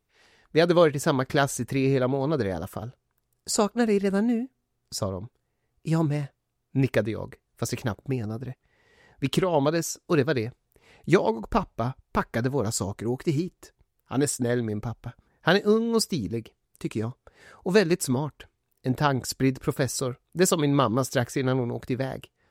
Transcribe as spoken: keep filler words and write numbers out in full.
Vi hade varit i samma klass i tre hela månader i alla fall. Saknar dig redan nu, sa de. Jag med, nickade jag, fast jag knappt menade det. Vi kramades och det var det. Jag och pappa packade våra saker och åkte hit. Han är snäll, min pappa. Han är ung och stilig, tycker jag. Och väldigt smart. En tankspridd professor. Det som min mamma strax innan hon åkte iväg.